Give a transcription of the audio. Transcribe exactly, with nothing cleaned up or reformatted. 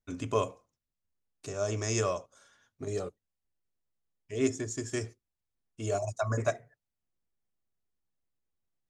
El tipo quedó ahí medio, medio, sí, sí, sí, sí. Y ahora está en venta.